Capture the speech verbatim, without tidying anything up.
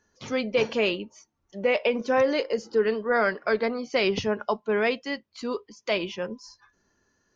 three decades, the entirely student-run organization operated two stations.